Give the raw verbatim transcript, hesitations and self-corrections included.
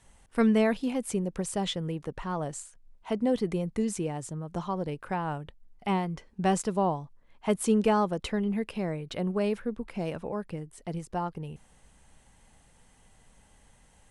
From there he had seen the procession leave the palace, had noted the enthusiasm of the holiday crowd, and, best of all, had seen Galva turn in her carriage and wave her bouquet of orchids at his balcony.